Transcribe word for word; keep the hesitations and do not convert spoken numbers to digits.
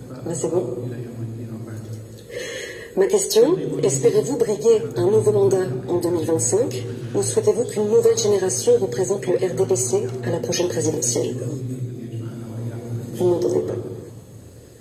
Mais c'est bon. Ma question, espérez-vous briguer un nouveau mandat en deux mille vingt-cinq ou souhaitez-vous qu'une nouvelle génération représente le R D P C à la prochaine présidentielle? Vous ne m'entendez pas.